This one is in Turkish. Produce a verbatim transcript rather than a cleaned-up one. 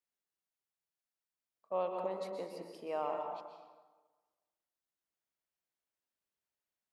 Korkunç gözüküyor.